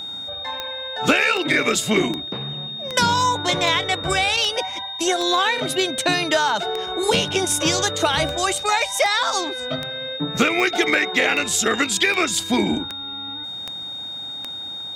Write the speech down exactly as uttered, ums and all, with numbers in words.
They'll give us food. No, Banana Brain. The alarm's been turned off. We can steal the Triforce for ourselves. Then we can make Ganon's servants give us food.